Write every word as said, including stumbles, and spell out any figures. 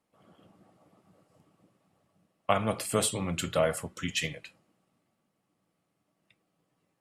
I am not the first woman to die for preaching it.